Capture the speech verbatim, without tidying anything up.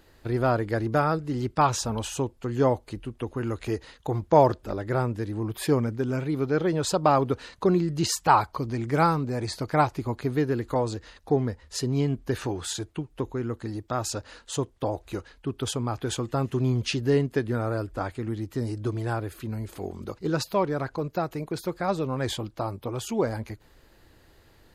Arrivare Garibaldi, gli passano sotto gli occhi tutto quello che comporta la grande rivoluzione dell'arrivo del Regno Sabaudo, con il distacco del grande aristocratico che vede le cose come se niente fosse. Tutto quello che gli passa sott'occhio, tutto sommato, è soltanto un incidente di una realtà che lui ritiene di dominare fino in fondo. E la storia raccontata in questo caso non è soltanto la sua, è anche